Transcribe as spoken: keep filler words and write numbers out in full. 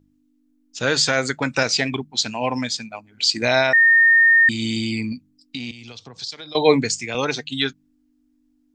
¿Sabes? O sea, haz de cuenta, hacían grupos enormes en la universidad y, y los profesores, luego investigadores, aquí yo